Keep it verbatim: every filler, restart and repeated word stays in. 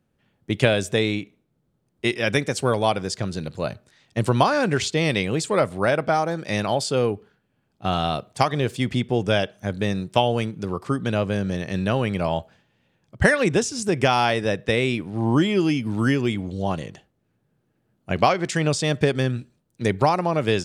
because they, it, I think that's where a lot of this comes into play. And from my understanding, at least what I've read about him, and also uh, talking to a few people that have been following the recruitment of him and, and knowing it all, apparently this is the guy that they really, really wanted. Like Bobby Petrino, Sam Pittman, they brought him on a vis-